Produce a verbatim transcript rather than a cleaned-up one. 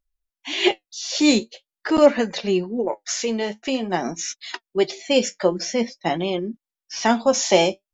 He currently works in finance with Cisco Systems in San Jose,